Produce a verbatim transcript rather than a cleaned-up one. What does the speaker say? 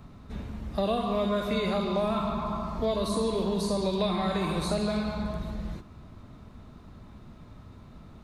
رغب فيها الله ورسوله صلى الله عليه وسلم